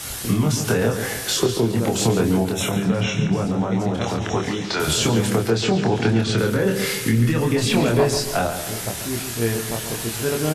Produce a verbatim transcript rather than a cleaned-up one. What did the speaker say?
Munster, soixante-dix pour cent de l'alimentation des vaches doit normalement être produite sur l'exploitation. Pour obtenir ce label, une dérogation la baisse à